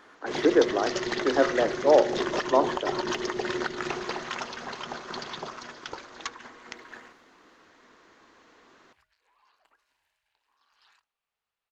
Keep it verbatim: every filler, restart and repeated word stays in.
I should have liked to have left off Gloucester.